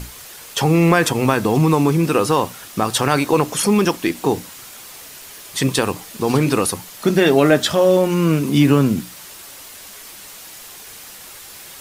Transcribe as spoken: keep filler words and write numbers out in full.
정말 정말 너무너무 힘들어서 막 전화기 꺼놓고 숨은 적도 있고 진짜로 너무 힘들어서. 근데 원래 처음 일은